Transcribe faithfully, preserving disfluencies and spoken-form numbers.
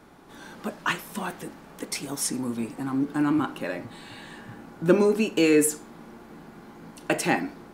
But I thought that the T L C movie, and I'm, and I'm not kidding, the movie is a ten.